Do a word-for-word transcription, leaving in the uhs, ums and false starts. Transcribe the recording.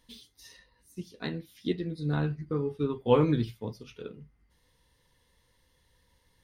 sich einen vierdimensionalen Hyperwürfel räumlich vorzustellen.